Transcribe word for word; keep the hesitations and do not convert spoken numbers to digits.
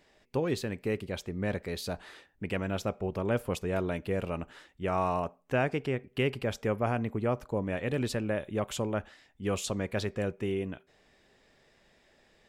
toisen Keikkikästin merkeissä, mikä mennään sitä puhutaan leffoista jälleen kerran. Ja tämä Keikkikästi on vähän niin kuin jatkoa meidän edelliselle jaksolle, jossa me käsiteltiin